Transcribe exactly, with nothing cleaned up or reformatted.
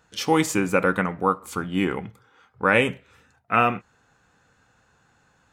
choices that are going to work for you, right? Um,